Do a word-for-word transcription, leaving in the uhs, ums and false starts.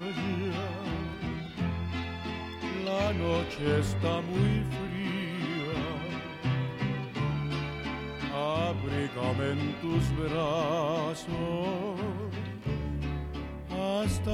La noche está muy fría, abrígame en tus brazos hasta